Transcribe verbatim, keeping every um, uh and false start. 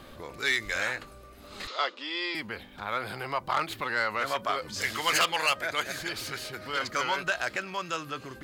Com, vinga, eh? Aquí, bé, ara anem a pans perquè... Anem a pans. Com començat molt ràpid, oi? Sí, sí, sí. És que el món de, aquest món del, del corpí